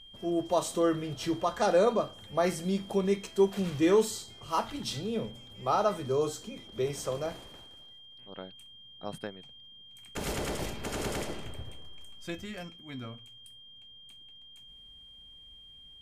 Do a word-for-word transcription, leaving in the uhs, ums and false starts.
O pastor mentiu pra caramba, mas me conectou com Deus rapidinho. Maravilhoso, que bênção, né? Alright, I'll stay mid. City and window.